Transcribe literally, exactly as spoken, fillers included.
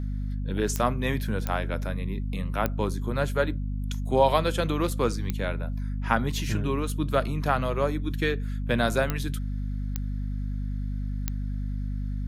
وستهم نمیتونه حقیقتا، یعنی اینقدر بازیکنش ولی واقعا داشتن درست بازی میکردن، همه چیشون درست بود و این تنها راهی بود که به نظر میرسید